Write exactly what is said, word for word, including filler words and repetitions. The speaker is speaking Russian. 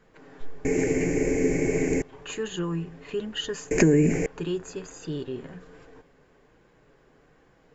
чужой фильм шестой третья серия